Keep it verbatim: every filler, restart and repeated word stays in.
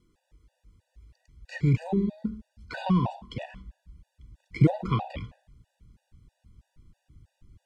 Kronekake. Kronekake.